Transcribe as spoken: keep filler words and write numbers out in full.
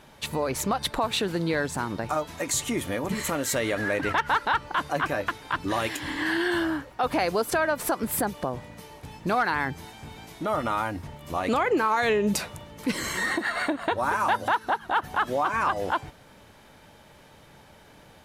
Voice, much posher than yours, Andy. Oh, excuse me, what are you trying to say, young lady? Okay, like? Okay, we'll start off something simple. Northern Ireland. Northern Ireland, like? Northern Ireland. Wow. Wow.